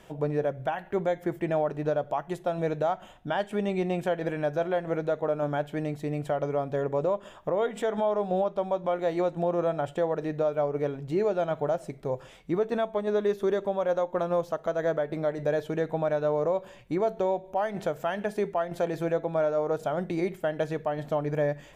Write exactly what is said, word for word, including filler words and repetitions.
ಬಂದಿದ್ದಾರೆ. Back to back ಫಿಫ್ಟಿನ ಹೊಡೆದಿದ್ದಾರೆ ಪಾಕಿಸ್ತಾನ ವಿರುದ್ಧ. ಮ್ಯಾಚ್ ವಿನ್ನಿಂಗ್ ಇನ್ನಿಂಗ್ಸ್ ಆಡಿದರೆ ನೆದರ್ಲ್ಯಾಂಡ್ ವಿರುದ್ಧ ಕೂಡ ಮ್ಯಾಚ್ ವಿನ್ನಿಂಗ್ಸ್ ಇನ್ನಿಂಗ್ಸ್ ಆಡಿದ್ರು ಅಂತ ಹೇಳ್ಬೋದು. ರೋಹಿತ್ ಶರ್ಮಾ ಅವರು ಮೂವತ್ತೊಂಬತ್ತು ಬಾಲ್ಗೆ ಐವತ್ಮೂರು ರನ್ ಅಷ್ಟೇ ಹೊಡೆದಿದ್ದು, ಆದರೆ ಅವರಿಗೆ ಜೀವದಾನ ಕೂಡ ಸಿಕ್ತು. ಇವತ್ತಿನ ಪಂದ್ಯದಲ್ಲಿ ಸೂರ್ಯಕುಮಾರ್ ಯಾದವ್ ಕೂಡ ಸಕ್ಕತ್ತಾಗಿ ಬ್ಯಾಟಿಂಗ್ ಆಡಿದ್ದಾರೆ. ಸೂರ್ಯಕುಮಾರ್ ಯಾದವ್ ಅವರು ಇವತ್ತು ಪಾಯಿಂಟ್ಸ್ ಫ್ಯಾಂಟಸಿ ಪಾಯಿಂಟ್ಸಲ್ಲಿ ಸೂರ್ಯಕುಮಾರ್ ಯಾದವ್ ಅವರು ಸೆವೆಂಟಿ ಏಯ್ಟ್ ಫ್ಯಾಂಟಸಿ ಪಾಯಿಂಟ್ಸ್ ತೊಗೊಂಡಿದ್ರೆ